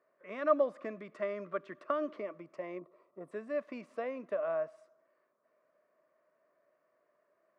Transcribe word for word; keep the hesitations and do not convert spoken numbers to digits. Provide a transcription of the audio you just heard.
Animals can be tamed, but your tongue can't be tamed. It's as if he's saying to us,